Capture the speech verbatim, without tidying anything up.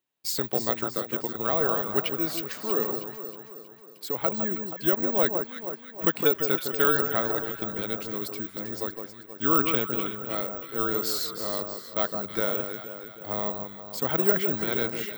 simple metric that people can rally around, which is true. So how do you, do you have any like quick hit tips, Carrie, on how like you can manage those two things? Like you were a champion at Arius uh, back in the day. Um, so how do you actually manage